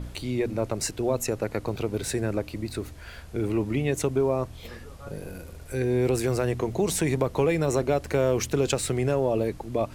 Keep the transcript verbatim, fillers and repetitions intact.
Jedna tam sytuacja taka kontrowersyjna dla kibiców w Lublinie, co była, rozwiązanie konkursu i chyba kolejna zagadka, już tyle czasu minęło, ale Kuba